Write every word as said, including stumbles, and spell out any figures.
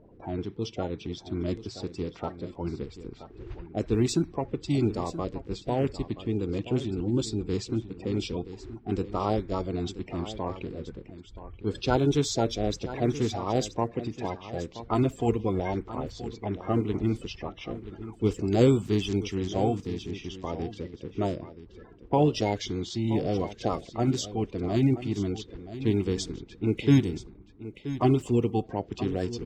tangible strategies to make the city attractive for investors. At the recent property Indaba, the disparity between the metro's enormous investment potential and the dire governance became starkly evident. With challenges such as the country's highest property tax rates, unaffordable land prices, and crumbling infrastructure, with no vision to resolve these issues by the executive mayor. Paul Jackson, C E O of Tough, underscored the main impediments to investment, including unaffordable property rates